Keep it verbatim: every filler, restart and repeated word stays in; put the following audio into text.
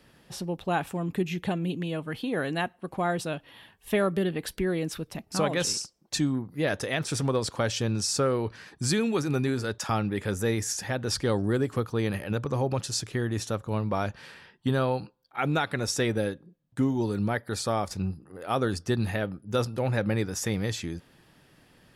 platform, could you come meet me over here? And that requires a fair bit of experience with technology. So I guess to, yeah, to answer some of those questions. So Zoom was in the news a ton because they had to scale really quickly and ended up with a whole bunch of security stuff going by. You know, I'm not going to say that Google and Microsoft and others didn't have, doesn't, don't have many of the same issues.